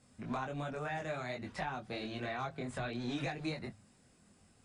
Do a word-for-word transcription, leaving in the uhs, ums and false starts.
the bottom of the ladder or at the top, and you know, Arkansas, you, you got to be at the